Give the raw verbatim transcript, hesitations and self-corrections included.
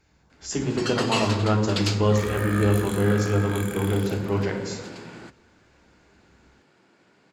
Significant amount of grants are disbursed every year for various government programs and projects.